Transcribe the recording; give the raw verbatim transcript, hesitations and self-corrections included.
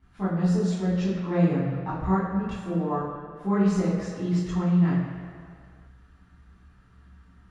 For Missus Richard Graham, Apartment four, forty-six East twenty-ninth.